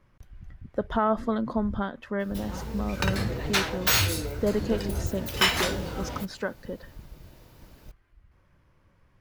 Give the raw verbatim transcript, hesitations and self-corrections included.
The powerful and compact Romanesque marble cathedral, dedicated to Saint Peter, was constructed.